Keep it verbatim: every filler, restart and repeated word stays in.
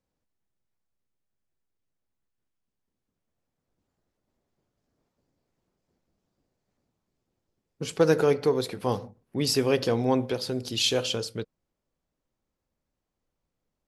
Je suis pas d'accord avec toi parce que, enfin, oui, c'est vrai qu'il y a moins de personnes qui cherchent à se mettre.